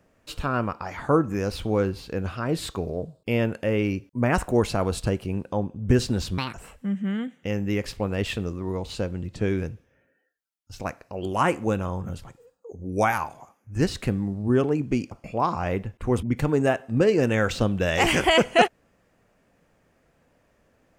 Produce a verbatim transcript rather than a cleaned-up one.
time I heard this was in high school in a math course I was taking on business math mm-hmm. and the explanation of the Rule seventy-two. And it's like a light went on. I was like, wow, this can really be applied towards becoming that millionaire someday.